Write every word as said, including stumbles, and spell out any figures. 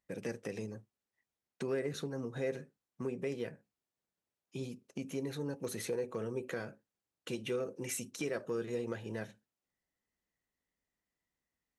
perderte, Elena. Tú eres una mujer muy bella y, y tienes una posición económica que yo ni siquiera podría imaginar.